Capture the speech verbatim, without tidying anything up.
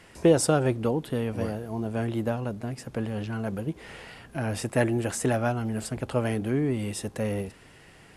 P S A avec d'autres, il y avait, ouais. on avait un leader là-dedans qui s'appelait Jean Labrie. Euh, c'était à l'Université Laval en mille neuf cent quatre-vingt-deux et c'était